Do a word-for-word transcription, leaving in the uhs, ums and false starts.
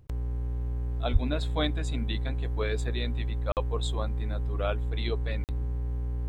Algunas fuentes indican que puede ser identificado por su antinatural frío pene.